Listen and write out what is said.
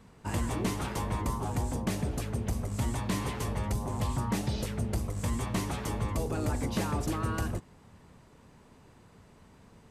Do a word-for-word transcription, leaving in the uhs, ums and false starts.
Open like a child's mind.